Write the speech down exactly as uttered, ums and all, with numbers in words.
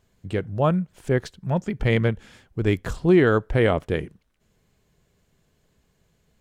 Get one fixed monthly payment with a clear payoff date.